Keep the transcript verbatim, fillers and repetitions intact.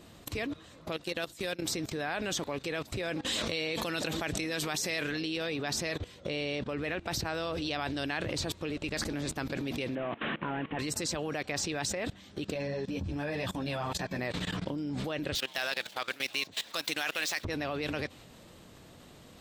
Cualquier opción sin Ciudadanos o cualquier opción eh, con otros partidos va a ser lío y va a ser eh, volver al pasado y abandonar esas políticas que nos están permitiendo avanzar. Yo estoy segura que así va a ser y que el diecinueve de junio vamos a tener un buen resultado que nos va a permitir continuar con esa acción de gobierno que